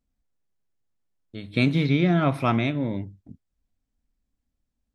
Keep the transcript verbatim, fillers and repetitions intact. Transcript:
E quem diria, né, o Flamengo